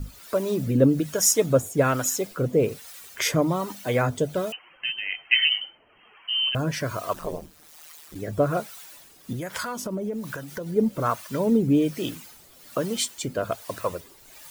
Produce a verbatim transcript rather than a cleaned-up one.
पनी विलम्बितस्य बस्यानस्य कृते क्षमाम् अयाचत निराशः अभवम्, यतः यथा समयं गन्तव्यं प्राप्नोमि वेति अनिश्चितः अभवत्।